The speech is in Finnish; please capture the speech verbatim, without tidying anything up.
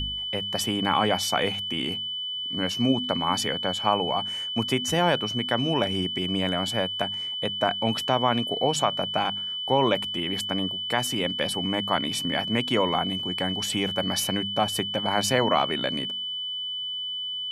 että siinä ajassa ehtii myös muuttamaan asioita, jos haluaa. Mutta sitten se ajatus, mikä mulle hiipii mieleen, on se, että, että onko tämä vaan niinku osa tätä kollektiivista niinku käsienpesun mekanismia, että mekin ollaan niinku ikään kuin siirtämässä nyt taas sitten vähän seuraaville niitä